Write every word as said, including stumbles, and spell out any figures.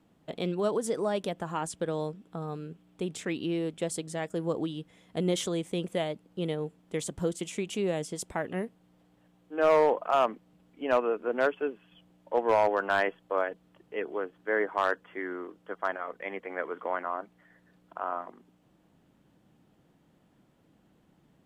And what was it like at the hospital? Um, they treat you just exactly what we initially think that, you know, they're supposed to treat you as his partner? No, um, you know, the, the nurses overall were nice, but it was very hard to, to find out anything that was going on. Um,